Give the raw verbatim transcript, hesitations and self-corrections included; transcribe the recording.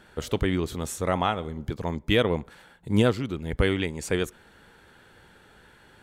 Что появилось у нас с Романовым и Петром Первым? Неожиданное появление советского